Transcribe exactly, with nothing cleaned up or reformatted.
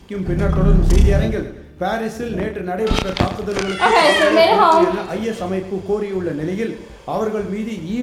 பின்னர் தொடரும் செய்தி அரங்கில் பாரிஸில் நேற்று நடைபெற்ற தாக்குதல்களுக்கு ஐஎஸ் அமைப்பு கோரியுள்ள நிலையில் அவர்கள் மீது